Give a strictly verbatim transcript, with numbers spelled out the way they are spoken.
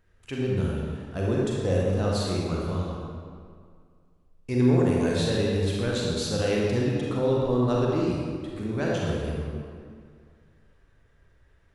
After midnight, I went to bed without seeing my father. In the morning, I said in his presence that I intended to call upon Labadie to congratulate him.